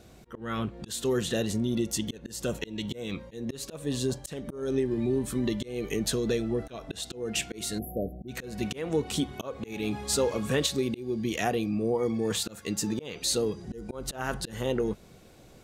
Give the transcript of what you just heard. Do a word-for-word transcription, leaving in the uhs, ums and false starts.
around the storage that is needed to get this stuff in the game, and this stuff is just temporarily removed from the game until they work out the storage space and stuff, because the game will keep updating, so eventually they will be adding more and more stuff into the game, so they're going to have to handle